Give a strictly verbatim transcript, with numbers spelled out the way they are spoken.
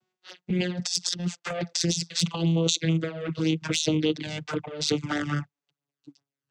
Meditative practice is almost invariably presented in a progressive manner.